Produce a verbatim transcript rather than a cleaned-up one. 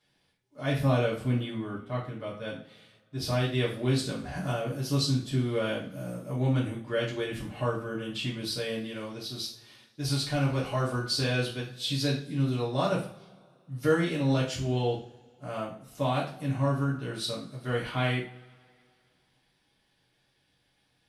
I thought of when you were talking about that, this idea of wisdom. Uh, I was listening to a, a woman who graduated from Harvard, and she was saying, you know, this is this is kind of what Harvard says, but she said, you know, there's a lot of very intellectual uh, thought in Harvard. There's a, a very high